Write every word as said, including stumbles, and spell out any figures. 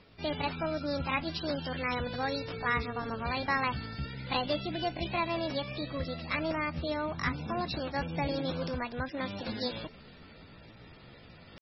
je predpoludním tradičným turnajom dvojíc v plážovom volejbale. Pre deti bude pripravený detský kútik s animáciou a spoločne s dospelými budú mať možnosť vidieť